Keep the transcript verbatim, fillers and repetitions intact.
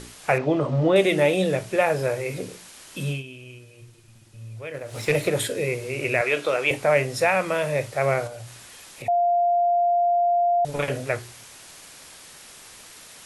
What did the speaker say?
algunos mueren ahí en la playa. eh, y, y bueno, la cuestión es que los, eh, el avión todavía estaba en llamas, estaba... Bueno, la